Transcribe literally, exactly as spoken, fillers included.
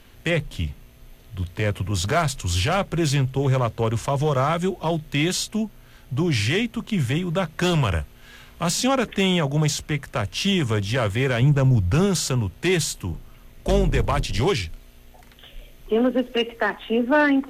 P E C do teto dos gastos já apresentou relatório favorável ao texto do jeito que veio da Câmara. A senhora tem alguma expectativa de haver ainda mudança no texto com o debate de hoje? Temos expectativa, inclusive,